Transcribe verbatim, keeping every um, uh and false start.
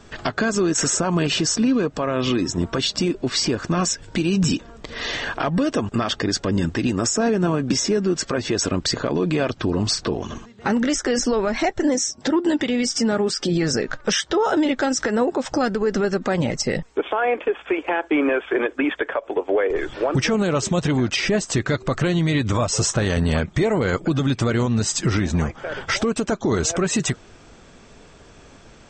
Оказывается, самая счастливая пора жизни почти у всех нас впереди. Об этом наш корреспондент Ирина Савинова беседует с профессором психологии Артуром Стоуном. Английское слово happiness трудно перевести на русский язык. Что американская наука вкладывает в это понятие? Ученые рассматривают счастье как, по крайней мере, два состояния. Первое – удовлетворенность жизнью. Что это такое? Спросите